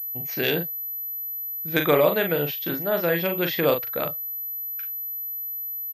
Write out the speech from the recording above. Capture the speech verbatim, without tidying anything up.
Wygolony mężczyzna zajrzał do środka.